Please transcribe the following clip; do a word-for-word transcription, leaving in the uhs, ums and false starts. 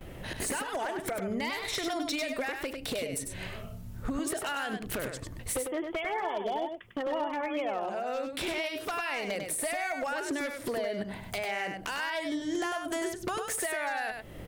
Someone from National Geographic Kids. Who's on first? This is Sarah, yes. Hello, how are you? Okay, fine. It's Sarah Wasner Flynn, and I love this book, Sarah.